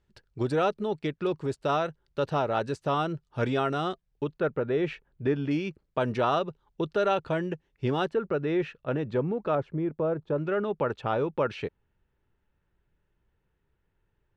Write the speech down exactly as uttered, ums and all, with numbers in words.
ગુજરાતનો કેટલોક વિસ્તાર તથા રાજસ્થાન, હરિયાણા, ઉત્તર પ્રદેશ, દિલ્હી, પંજાબ, ઉત્તરાખંડ, હિમાચલ પ્રદેશ અને જમ્મુ કાશ્મીર પર ચંદ્રનો પડછાયો પડશે.